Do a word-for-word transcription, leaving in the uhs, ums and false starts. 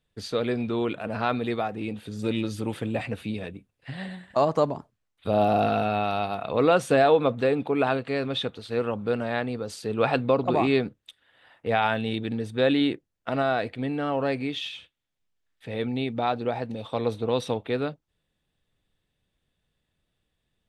في السؤالين دول انا هعمل ايه بعدين في ظل الظروف اللي احنا فيها دي؟ اه طبعا. ف والله بس هو مبدئيا كل حاجه كده ماشيه بتسهيل ربنا يعني، بس الواحد برضو طبعا. ايه يعني بالنسبه لي، انا اكمن انا ورايا جيش، فاهمني؟ بعد الواحد ما يخلص دراسه وكده